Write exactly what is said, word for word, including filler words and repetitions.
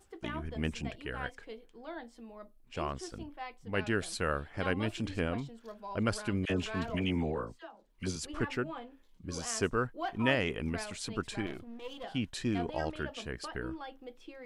that you had mentioned so Garrick Johnson. My dear sir, had I mentioned him, I must have mentioned many more. Missus Pritchard, Missus Cibber, nay, and Mister Cibber too. He too altered Shakespeare.